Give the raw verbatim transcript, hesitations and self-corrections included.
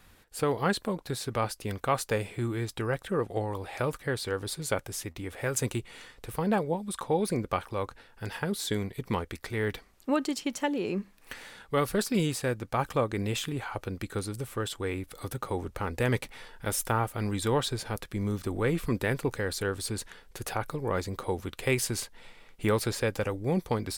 So I spoke to Sebastian Koste, who is Director of Oral Healthcare Services at the City of Helsinki, to find out what was causing the backlog and how soon it might be cleared. What did he tell you? Well, firstly, he said the backlog initially happened because of the first wave of the COVID pandemic, as staff and resources had to be moved away from dental care services to tackle rising COVID cases. He also said that at one point the